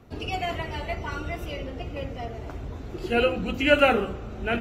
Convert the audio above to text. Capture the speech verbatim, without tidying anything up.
ಗುತ್ತಿಗೆದಾರರಂಗಾದ್ರೆ ಕಾಂಗ್ರೆಸ್ ಹೇಳಿದಂತೆ ಕೇಳ್ತಾ ಇದ್ದಾರೆ ಕೆಲವು ಗುತ್ತಿಗೆದಾರರು